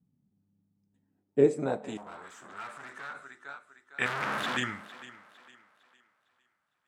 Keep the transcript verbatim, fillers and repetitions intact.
Es nativa de Sudáfrica en Namibia.